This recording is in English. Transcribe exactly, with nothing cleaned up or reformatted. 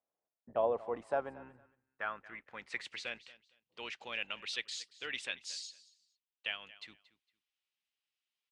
one forty-seven, down three point six percent. Dogecoin at number six, thirty cents, down two